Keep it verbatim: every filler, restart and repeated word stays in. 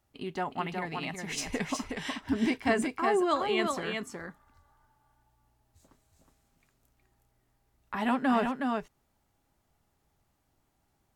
you don't want to hear the answer to. because because I will I answer. Will answer. I don't know. I if, don't know if